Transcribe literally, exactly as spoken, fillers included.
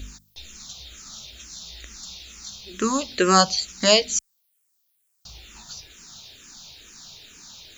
дудь двадцать пять